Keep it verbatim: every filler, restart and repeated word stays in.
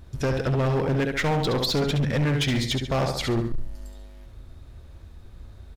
that allow electrons of certain energies to pass through.